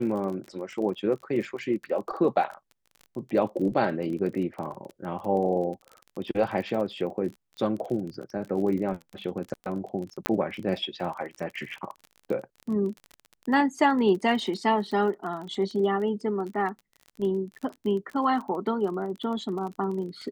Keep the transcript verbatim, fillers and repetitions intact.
那么怎么说？我觉得可以说是比较刻板、比较古板的一个地方。然后我觉得还是要学会钻空子，在德国一定要学会钻空子，不管是在学校还是在职场。对，嗯，那像你在学校的时候，呃，学习压力这么大，你课你课外活动有没有做什么帮你释